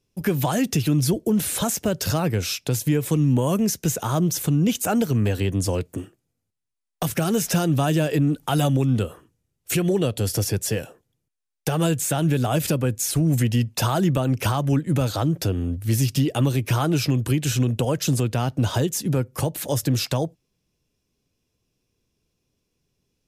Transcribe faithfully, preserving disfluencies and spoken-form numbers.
gewaltig und so unfassbar tragisch, dass wir von morgens bis abends von nichts anderem mehr reden sollten. Afghanistan war ja in aller Munde. Vier Monate ist das jetzt her. Damals sahen wir live dabei zu, wie die Taliban Kabul überrannten, wie sich die amerikanischen und britischen und deutschen Soldaten Hals über Kopf aus dem Staub